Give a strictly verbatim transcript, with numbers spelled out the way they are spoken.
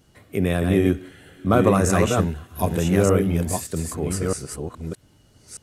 in our new mobilisation of the neuroimmune system courses.